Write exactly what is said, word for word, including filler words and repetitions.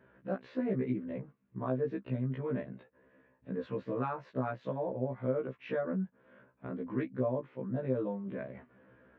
That same evening my visit came to an end, and this was the last I saw or heard of Charon and the Greek god for many a long day.